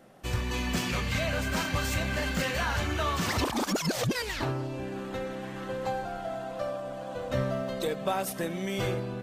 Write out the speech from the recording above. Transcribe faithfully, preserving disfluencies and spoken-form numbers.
No quiero estar por siempre esperando. Te vas de mí.